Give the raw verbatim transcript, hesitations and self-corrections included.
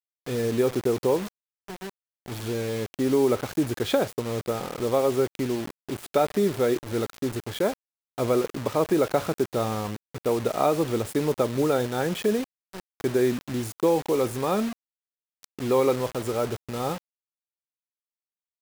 להיות יותר טוב, וכאילו לקחתי את זה קשה, זאת אומרת, הדבר הזה כאילו הפתעתי ולקחתי את זה קשה, אבל בחרתי לקחת את, ה, את ההודעה הזאת ולשים אותה מול העיניים שלי, כדי לזכור כל הזמן, לא לנוח על זרי הדפנה,